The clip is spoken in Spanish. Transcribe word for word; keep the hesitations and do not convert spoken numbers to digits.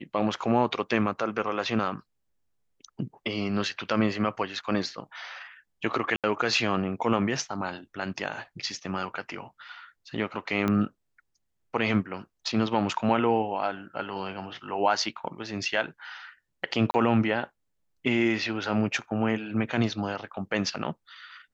Y vamos como a otro tema tal vez relacionado. Eh, no sé tú también si me apoyes con esto. Yo creo que la educación en Colombia está mal planteada, el sistema educativo. O sea, yo creo que, mm, por ejemplo, si nos vamos como a lo, al- a, lo, digamos, lo básico, lo esencial, aquí en Colombia eh, se usa mucho como el mecanismo de recompensa, ¿no?